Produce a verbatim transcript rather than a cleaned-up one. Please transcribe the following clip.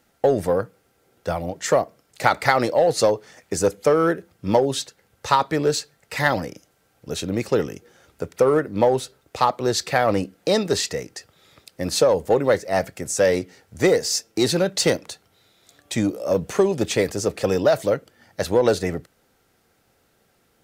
over Donald Trump. Cobb County also is the third most populous county. Listen to me clearly. The third most populous county in the state. And so voting rights advocates say this is an attempt to improve the chances of Kelly Loeffler as well as David